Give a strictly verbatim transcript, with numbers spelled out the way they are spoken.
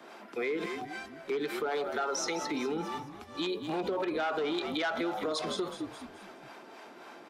com ele. Ele foi a entrada cento e um. E muito obrigado aí e até o próximo sorteio.